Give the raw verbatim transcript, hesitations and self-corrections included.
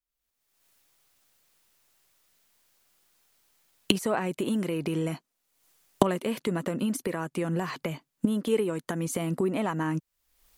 Isoäiti Ingridille, olet ehtymätön inspiraation lähde niin kirjoittamiseen kuin elämään.